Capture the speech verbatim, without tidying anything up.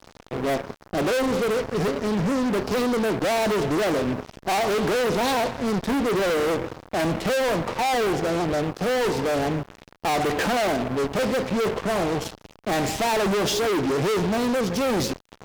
And those that in whom the kingdom of God is dwelling, uh, it goes out into the world and, tell, and calls them and tells them uh, to come, to take up your cross and follow your Savior. His name is Jesus.